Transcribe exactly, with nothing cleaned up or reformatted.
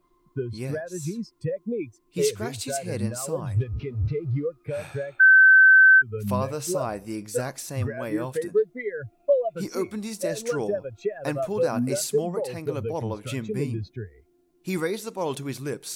The yes. strategies, techniques. He scratched his head and sighed. That can take your contract to the Father sighed the exact same way often. He opened his desk drawer and pulled out a small rectangular bottle of Jim Beam. He raised the bottle to his lips